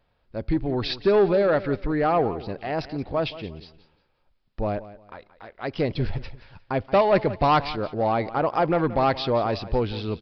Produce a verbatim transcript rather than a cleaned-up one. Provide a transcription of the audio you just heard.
that people were still there after three hours and asking questions. But I, I, I can't do it. I felt like a boxer. Well, I, I don't, I've never boxed, so I suppose this is a